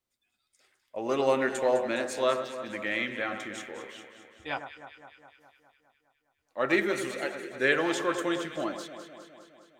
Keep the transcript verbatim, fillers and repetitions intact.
A little under twelve minutes left in the game, down two scores. Yeah. Our defense was, they had only scored twenty-two points.